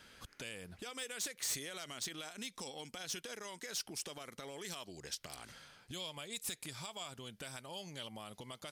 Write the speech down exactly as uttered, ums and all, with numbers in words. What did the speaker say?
Ja meidän seksielämä, sillä Niko on päässyt eroon keskustavartalon lihavuudestaan. Joo, mä itsekin havahduin tähän ongelmaan, kun mä